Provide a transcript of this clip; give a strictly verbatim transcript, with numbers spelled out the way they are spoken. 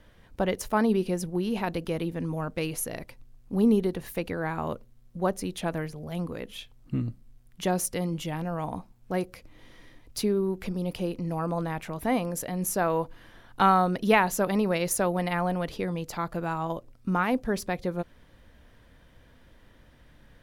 But it's funny because we had to get even more basic. We needed to figure out what's each other's language, hmm. just in general, like to communicate normal, natural things. And so, um, yeah, so anyway, so when Alan would hear me talk about my perspective of